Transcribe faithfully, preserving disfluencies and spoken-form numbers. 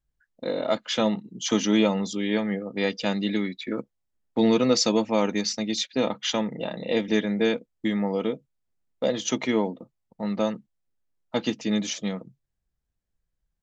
Ee, akşam çocuğu yalnız uyuyamıyor veya kendiyle uyutuyor. Bunların da sabah vardiyasına geçip de akşam yani evlerinde uyumaları bence çok iyi oldu. Ondan hak ettiğini düşünüyorum.